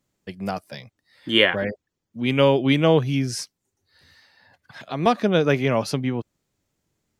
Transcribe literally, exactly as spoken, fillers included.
like nothing. Yeah. Right. We know we know he's I'm not gonna like, you know, some people